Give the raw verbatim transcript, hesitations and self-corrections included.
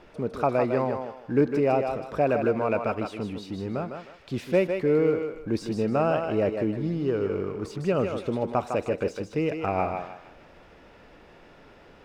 travaillant le théâtre préalablement à l'apparition du cinéma, qui fait que le cinéma est accueilli euh, aussi bien, justement par sa capacité à